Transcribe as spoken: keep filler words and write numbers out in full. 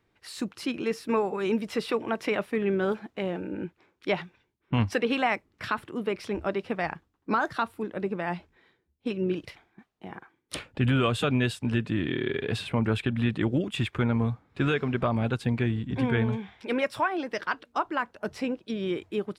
subtile små invitationer til at følge med. Øhm, ja. Mm. Så det hele er kraftudveksling, og det kan være meget kraftfuldt, og det kan være helt mildt. Ja. Det lyder også sådan næsten lidt, øh, altså som om det også skal blive lidt erotisk på en eller anden måde. Det ved jeg ikke, om det er bare mig, der tænker i, i de mm. baner. Jamen jeg tror egentlig, det er ret oplagt at tænke i